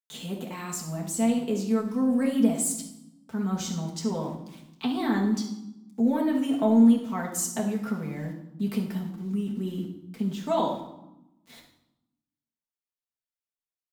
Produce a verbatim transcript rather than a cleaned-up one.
kick-ass website is your greatest promotional tool and one of the only parts of your career you can completely control.